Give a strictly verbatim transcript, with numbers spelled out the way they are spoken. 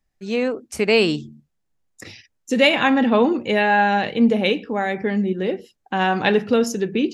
You today? Today I'm at home uh, in The Hague, where I currently live. Um, I live close to the beach,